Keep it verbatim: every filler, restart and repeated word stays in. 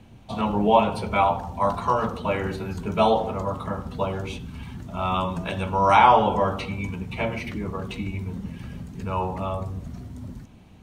Number one, it's about our current players and the development of our current players, um, and the morale of our team and the chemistry of our team. And, you know, um,